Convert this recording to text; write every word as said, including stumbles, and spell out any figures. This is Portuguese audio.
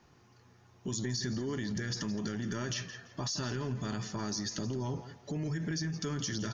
Os vencedores desta modalidade passarão para a fase estadual como representantes da